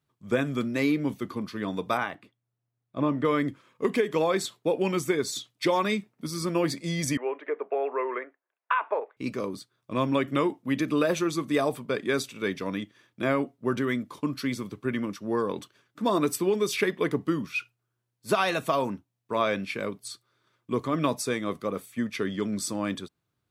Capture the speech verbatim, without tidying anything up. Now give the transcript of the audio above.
then the name of the country on the back. And I'm going, okay guys, what one is this? Johnny, this is a nice easy one to get the ball rolling. Apple, he goes. And I'm like, no, we did letters of the alphabet yesterday, Johnny. Now we're doing countries of the pretty much world. Come on, it's the one that's shaped like a boot. Xylophone, Brian shouts. Look, I'm not saying I've got a future young scientist